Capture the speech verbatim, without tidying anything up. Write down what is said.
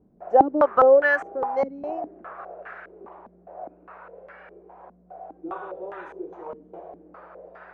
Double bonus for Mitty. Double bonus for Jordan.